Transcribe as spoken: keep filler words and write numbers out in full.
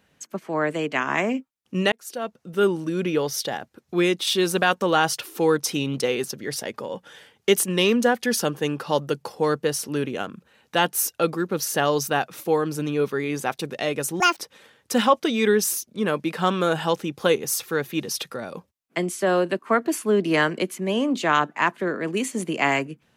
before they die. Next up, the luteal step, which is about the last fourteen days of your cycle. It's named after something called the corpus luteum. That's a group of cells that forms in the ovaries after the egg has left to help the uterus, you know, become a healthy place for a fetus to grow. And so the corpus luteum, its main job after it releases the egg